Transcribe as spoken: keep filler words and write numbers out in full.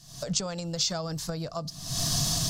joining the show and for your obs-